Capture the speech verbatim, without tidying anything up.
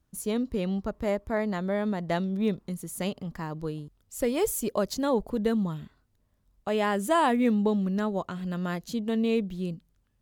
Siempem pɛpɛɛpɛr na mmarima dam wiem nsesɛn nkaabɔ yi. Sɛ yesi ɔkyena okuda mu a, ɔyɛ adze a wimbɔ mu na wɔ ahanamakye dɔn abien.